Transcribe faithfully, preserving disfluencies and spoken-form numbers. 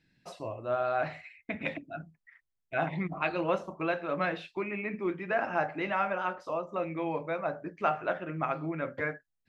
وصفه ده. اهم حاجه الوصفه كلها تبقى ماشي، كل اللي انت قلتيه ده هتلاقيني عامل عكسه اصلا جوه، فاهم؟ هتطلع في الاخر المعجونه بجد.